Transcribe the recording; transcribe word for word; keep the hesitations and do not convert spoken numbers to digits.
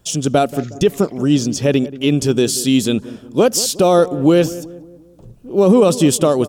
questions about for different reasons heading into this season. Let's start with, well, who else do you start with